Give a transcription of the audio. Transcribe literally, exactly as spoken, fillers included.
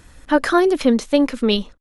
How kind of him to think of me.